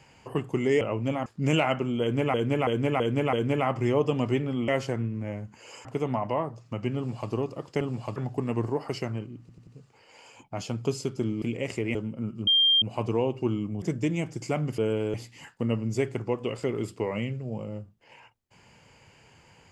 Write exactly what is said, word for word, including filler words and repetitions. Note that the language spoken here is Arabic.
نروح الكليه او نلعب نلعب نلعب نلعب نلعب نلعب, نلعب رياضه ما بين عشان كده مع بعض ما بين المحاضرات. اكتر المحاضرات ما كنا بنروح عشان ال... عشان قصه في الاخر يعني المحاضرات والمت الدنيا بتتلم في كنا بنذاكر برضو اخر اسبوعين و